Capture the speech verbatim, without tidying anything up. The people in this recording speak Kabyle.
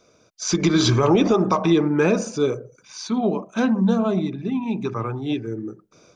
Seg lejba i tenṭeq yemma-s, tuɣ annaɣ a yelli i yeḍran yid-m.